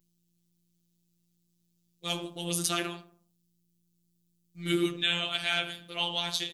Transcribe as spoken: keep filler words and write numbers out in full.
Well, what was the title? Mood? No, I haven't, but I'll watch it.